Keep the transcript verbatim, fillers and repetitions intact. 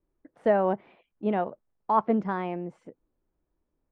So, you know, oftentimes